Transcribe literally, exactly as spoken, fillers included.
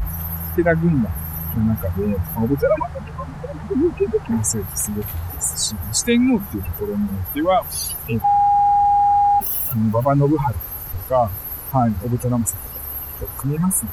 テラ軍団の中で、まあ、お寺までとかも有形的な勢力すごくですし、四天王っていうところにおいては、えー、あの馬場信春とか、はい、小豚正とかと組みますの